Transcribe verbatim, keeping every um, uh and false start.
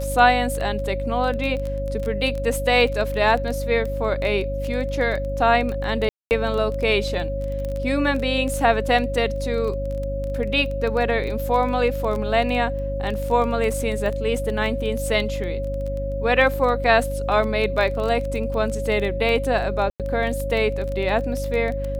science and technology to predict the state of the atmosphere for a future time and a given location. Human beings have attempted to predict the weather informally for millennia and formally since at least the nineteenth century. Weather forecasts are made by collecting quantitative data about the current state of the atmosphere